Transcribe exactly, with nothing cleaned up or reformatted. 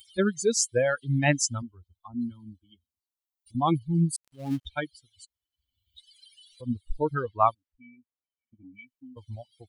There exist there immense numbers of unknown beings, among whom swarm types of the from the porter of Laventille to the native of multiple